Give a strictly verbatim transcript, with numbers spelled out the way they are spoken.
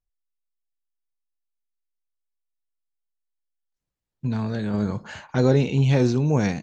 Não, legal, legal. Agora, em, em resumo, é,